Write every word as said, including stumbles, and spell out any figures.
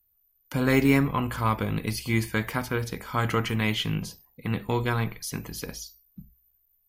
Palladium on carbon is used for catalytic hydrogenations in organic synthesis.